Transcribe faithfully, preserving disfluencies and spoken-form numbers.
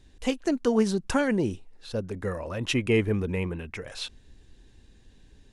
"Take them to his attorney," said the girl, and she gave him the name and address.